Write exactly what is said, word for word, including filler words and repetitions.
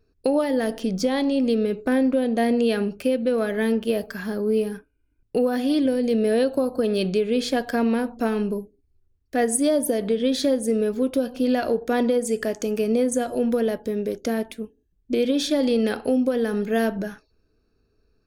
Ua la kijani limepandwa ndani ya mkebe wa rangi ya kahawia. Ua hilo limewekwa kwenye dirisha kama pambo. Pazia za dirisha zimevutwa kila upande zikatengeneza umbo la pembe tatu. Dirisha lina umbo la mraba.